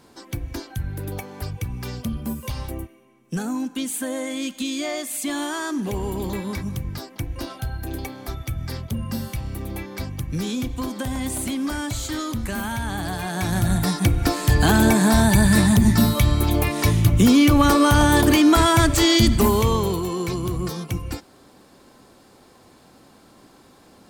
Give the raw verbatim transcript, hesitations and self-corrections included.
Não pensei que esse amor me pudesse machucar. Ah, e uma lágrima de dor